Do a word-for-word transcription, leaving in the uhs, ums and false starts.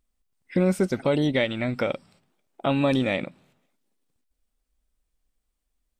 フランスってパリ以外になんか、あんまりないの？